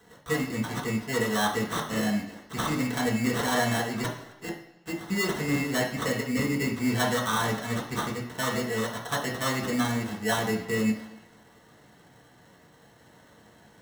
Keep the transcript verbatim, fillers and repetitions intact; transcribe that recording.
pretty interesting theater graphics, and to see them kind of miss out on that, it just, it, it feels to me, like you said, that maybe they do have their eyes on a specific target, or a target in mind, which is the eye they've been